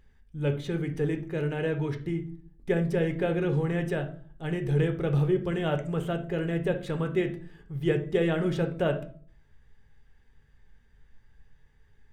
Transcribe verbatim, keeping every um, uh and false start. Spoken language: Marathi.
लक्ष विचलित करणाऱ्या गोष्टी त्यांच्या एकाग्र होण्याच्या आणि धडे प्रभावीपणे आत्मसात करण्याच्या क्षमतेत व्यत्यय आणू शकतात.